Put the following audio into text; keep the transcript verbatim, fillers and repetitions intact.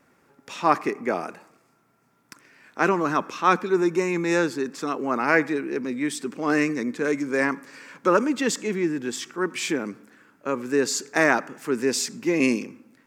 Pocket God. I don't know how popular the game is. It's not one I am used to playing, I can tell you that. But let me just give you the description of this app for this game.